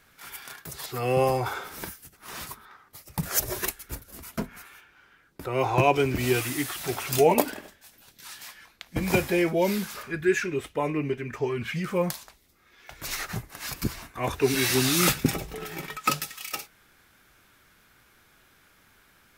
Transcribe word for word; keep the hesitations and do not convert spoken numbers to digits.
So, da haben wir die Xbox One in der Day One Edition, das Bundle mit dem tollen FIFA. Achtung, Ironie.